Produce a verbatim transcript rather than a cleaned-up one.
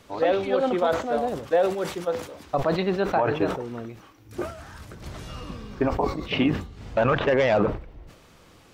Zero motivação. Zero motivação. Ah, pode resetar, reseta o Mag. Se não fosse X, eu não tinha ganhado.